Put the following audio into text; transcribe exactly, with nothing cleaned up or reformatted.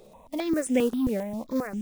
The name was Lady Muriel Oram.